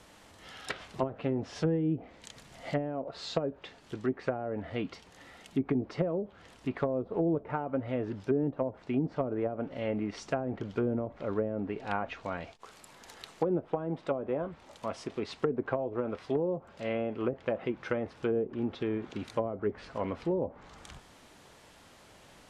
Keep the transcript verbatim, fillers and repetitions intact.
I can see how soaked the bricks are in heat. You can tell because all the carbon has burnt off the inside of the oven and is starting to burn off around the archway. When the flames die down, I simply spread the coals around the floor and let that heat transfer into the fire bricks on the floor.